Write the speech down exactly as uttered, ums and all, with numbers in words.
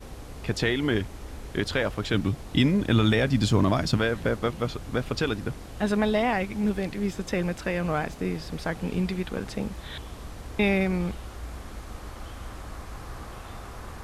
kan tale med øh, træer for eksempel inden, eller lærer de det så undervejs? Så hvad, hvad, hvad, hvad, hvad fortæller de der? Altså man lærer ikke nødvendigvis at tale med træer undervejs. Det er som sagt en individuel ting. Øhm